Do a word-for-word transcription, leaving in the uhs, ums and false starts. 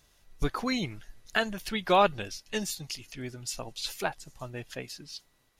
The Queen and the three gardeners instantly threw themselves flat upon their faces.